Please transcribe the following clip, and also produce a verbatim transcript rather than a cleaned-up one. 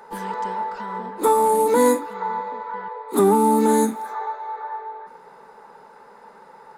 Moment, moment.